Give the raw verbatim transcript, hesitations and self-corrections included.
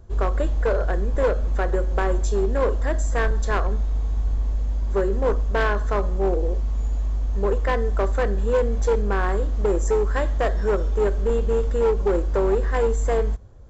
có kích cỡ ấn tượng và được bài trí nội thất sang trọng. Với một ba phòng ngủ, mỗi căn có phần hiên trên mái để du khách tận hưởng tiệc bê bê kiu buổi tối hay xem